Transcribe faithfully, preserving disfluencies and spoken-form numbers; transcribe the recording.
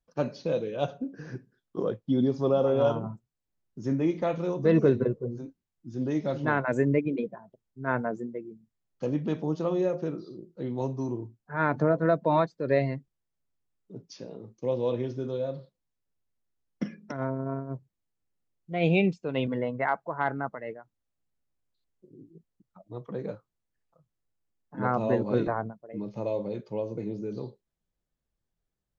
अच्छा रे यार, तो क्यूरियस बना रहे हो यार। हाँ जिंदगी काट रहे हो तुम बिल्कुल मेरी? बिल्कुल। जि- जिंदगी काट रहे ना हो? ना जिंदगी नहीं काट, ना ना जिंदगी नहीं। करीब में पहुंच रहा हूँ या फिर अभी बहुत दूर हूँ? हाँ थोड़ा थोड़ा पहुंच तो रहे हैं। अच्छा, थोड़ा सा और हिंट्स दे दो यार। आ, नहीं हिंट्स तो नहीं मिलेंगे, आपको हारना पड़ेगा। खाना पड़ेगा? मत हाँ हारो बिल्कुल भाई, हारना पड़ेगा। मत हराओ भाई, थोड़ा सा तो हिंट्स दे दो।